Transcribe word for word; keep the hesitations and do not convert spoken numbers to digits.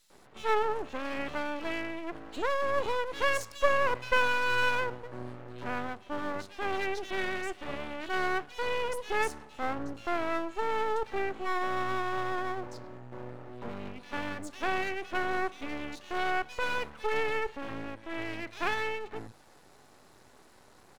I believe you can stop them. Powerful changes in our faces from the world behind. We can take our future back with every pain.